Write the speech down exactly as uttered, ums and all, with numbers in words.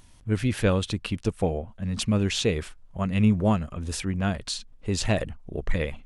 If he fails to keep the foal and its mother safe on any one of the three nights, his head will pay.